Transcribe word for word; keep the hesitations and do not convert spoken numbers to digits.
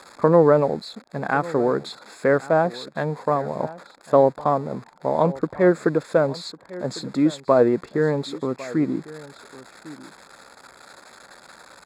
Colonel Reynolds, and afterwards Fairfax and Cromwell, fell upon them, while unprepared for defense and seduced by the appearance of a treaty.